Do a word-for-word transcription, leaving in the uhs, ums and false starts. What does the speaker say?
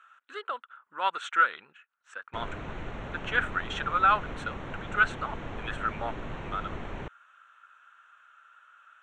Is it not rather strange, said Marjorie, that Geoffrey should have allowed himself to be dressed up in this remarkable manner?